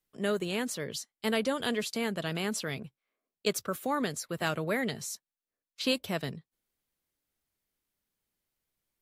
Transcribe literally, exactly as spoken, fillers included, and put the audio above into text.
know the answers, and I don't understand that I'm answering. It's performance without awareness. She Kevin.